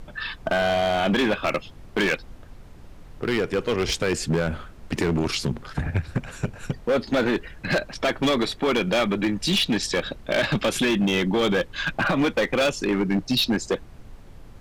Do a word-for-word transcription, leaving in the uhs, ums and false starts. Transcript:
Андрей Захаров, привет. Привет, я тоже считаю себя петербуржцем. Вот смотри, так много спорят, да, об идентичностях последние годы, а мы так раз и в идентичностях